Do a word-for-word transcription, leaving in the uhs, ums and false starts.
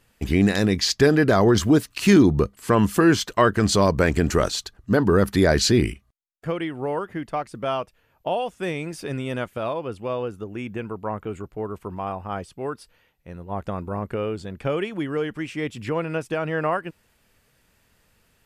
And extended hours with Cube from First Arkansas Bank and Trust. Member F D I C. Cody Rourke, who talks about all things in the N F L, as well as the lead Denver Broncos reporter for Mile High Sports and the Locked On Broncos. And Cody, we really appreciate you joining us down here in Arkansas.